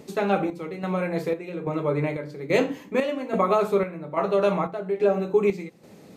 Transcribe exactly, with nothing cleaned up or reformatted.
அப்படின்னு சொல்லிட்டு இந்த மாதிரியான செய்திகளுக்கு வந்து பாத்தீங்கன்னா கிடைச்சிருக்கு. மேலும் இந்த பகாசுரன் இந்த படத்தோட மத்த அப்டேட்ல வந்து கூடிய